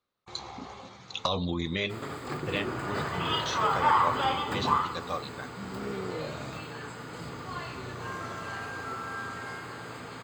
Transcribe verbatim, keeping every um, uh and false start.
El moviment pren una connotació cada cop més anticatòlica.